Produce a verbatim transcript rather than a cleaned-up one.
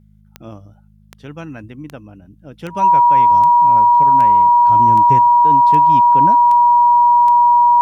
어, 절반은 안 됩니다만은 어, 절반 가까이가 어, 코로나에 감염됐던 적이 있거나